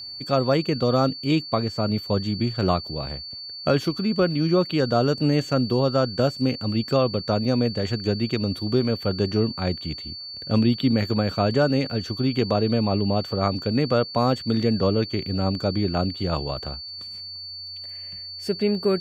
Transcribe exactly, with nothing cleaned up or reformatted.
कार्रवाई के दौरान एक पाकिस्तानी फौजी भी हलाक हुआ है। अल-शुक्री पर न्यूयॉर्क की अदालत ने सन दो हज़ार दस में अमेरिका और बरतानिया में दहशतगर्दी के मंसूबे में फर्द जुर्म आयद की थी। अमरीकी महकमा खारजा ने अल-शुक्री के बारे में मालूमात फराहम करने पर पाँच मिलियन डॉलर के इनाम का भी ऐलान किया हुआ था। Supreme court